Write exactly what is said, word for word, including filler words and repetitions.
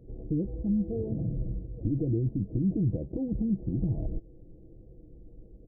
和传播，一个联系群众的沟通渠道。